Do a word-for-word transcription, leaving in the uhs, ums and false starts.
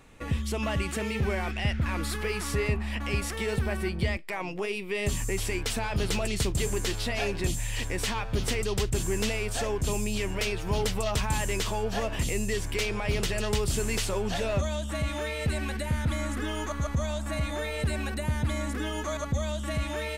Somebody tell me where I'm at, I'm spacing. Eight skills past the yak, I'm waving. They say time is money, so get with the change. And it's hot potato with a grenade, so throw me a Range Rover, hide in cover. In this game, I am General Silly Soldier. World say red and my diamonds blue. World say red and my diamonds blue. World say red.